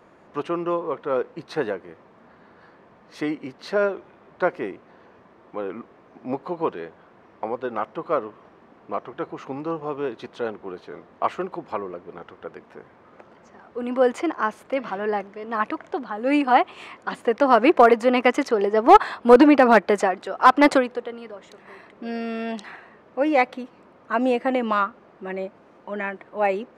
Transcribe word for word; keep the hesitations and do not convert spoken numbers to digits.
প্রচণ্ড একটা ইচ্ছা জাগে। সেই ইচ্ছাটাকে মানে মুখ্য করে আমাদের নাট্যকার নাটকটা খুব সুন্দরভাবে চিত্রায়ন করেছেন। আসলে খুব ভালো লাগবে নাটকটা দেখতে। উনি বলছেন আসতে ভালো লাগবে, নাটক তো ভালোই হয়, আসতে তো হবেই। পরের জনের কাছে চলে যাব। মধুমিতা ভট্টাচার্য, আপনার চরিত্রটা নিয়ে দর্শক ওই একই, আমি এখানে মা মানে ওনার ওয়াইফ।